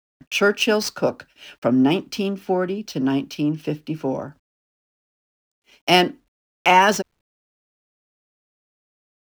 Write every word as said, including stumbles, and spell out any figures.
Churchill's cook from nineteen forty to nineteen fifty-four. And as